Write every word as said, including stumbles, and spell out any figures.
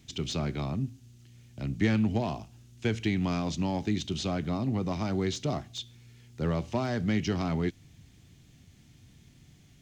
of Saigon, and Bien Hoa, fifteen miles northeast of Saigon, where the highway starts. There are five major highways